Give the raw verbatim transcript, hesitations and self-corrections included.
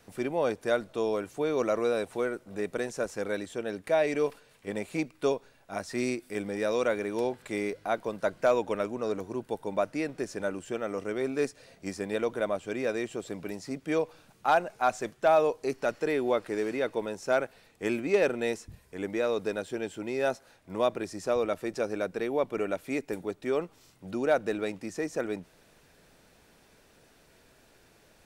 Confirmó este alto el fuego, la rueda de, de prensa se realizó en El Cairo, en Egipto. Así el mediador agregó que ha contactado con algunos de los grupos combatientes en alusión a los rebeldes y señaló que la mayoría de ellos en principio han aceptado esta tregua que debería comenzar el viernes. El enviado de Naciones Unidas no ha precisado las fechas de la tregua, pero la fiesta en cuestión dura del veintiséis al veinte.